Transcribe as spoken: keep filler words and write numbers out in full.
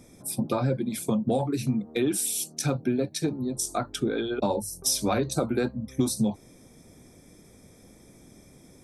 Von daher bin ich von morgendlichen elf Tabletten jetzt aktuell auf zwei Tabletten plus noch